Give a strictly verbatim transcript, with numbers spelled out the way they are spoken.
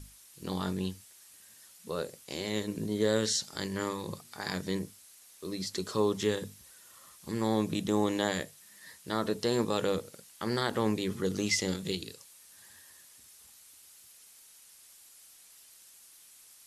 You know what I mean? But, and yes, I know I haven't released the code yet. I'm not going to be doing that. Now, the thing about it, I'm not going to be releasing a video.